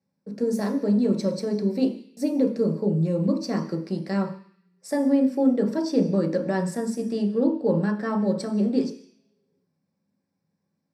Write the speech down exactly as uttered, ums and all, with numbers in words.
Được thư giãn với nhiều trò chơi thú vị, Dinh được thưởng khủng nhờ mức trả cực kỳ cao. Sunwin Phul được phát triển bởi tập đoàn Sun City Group của Macau, một trong những địa